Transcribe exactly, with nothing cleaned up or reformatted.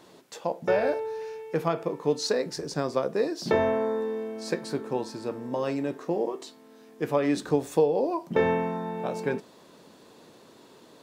top there. If I put chord six, it sounds like this. Six, of course, is a minor chord. If I use chord four, that's going to